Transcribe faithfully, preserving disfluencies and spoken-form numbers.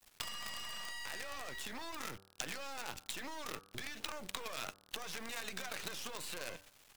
Алло, Тимур! Алло, Тимур, бери трубку! Тоже мне олигарх нашелся!